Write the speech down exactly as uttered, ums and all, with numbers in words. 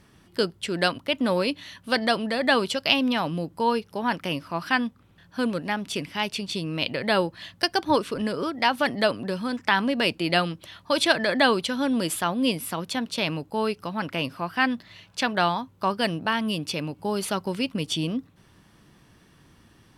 cực chủ động kết nối, vận động đỡ đầu cho các em nhỏ mồ côi có hoàn cảnh khó khăn. Hơn một năm triển khai chương trình Mẹ đỡ đầu, các cấp hội phụ nữ đã vận động được hơn tám mươi bảy tỷ đồng, hỗ trợ đỡ đầu cho hơn mười sáu nghìn sáu trăm trẻ mồ côi có hoàn cảnh khó khăn, trong đó có gần ba nghìn trẻ mồ côi do cô vít mười chín.